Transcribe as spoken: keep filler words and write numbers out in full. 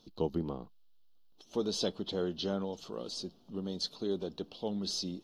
kikovi má. For the Secretary General, for us, it remains clear that diplomacy